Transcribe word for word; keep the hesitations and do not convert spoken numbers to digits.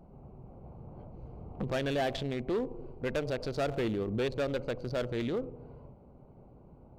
And finally, action need to return success or failure. Based on that success or failure,